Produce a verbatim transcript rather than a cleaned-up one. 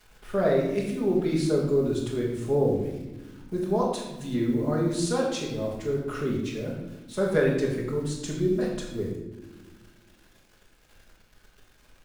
Pray, if you will be so good as to inform me, with what view are you searching after a creature so very difficult to be met with?